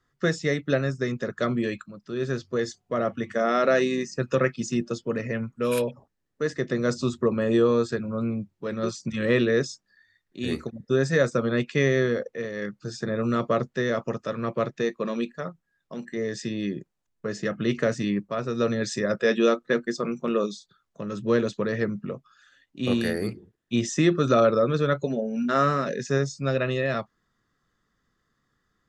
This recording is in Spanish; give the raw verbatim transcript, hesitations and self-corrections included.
Pues sí hay planes de intercambio y como tú dices, pues para aplicar hay ciertos requisitos, por ejemplo, pues que tengas tus promedios en unos buenos niveles y Sí, como tú decías, también hay que eh, pues tener una parte, aportar una parte económica, aunque si pues si aplicas y pasas la universidad te ayuda, creo que son con los con los vuelos, por ejemplo. ok. Y, y sí, pues la verdad me suena como una, esa es una gran idea.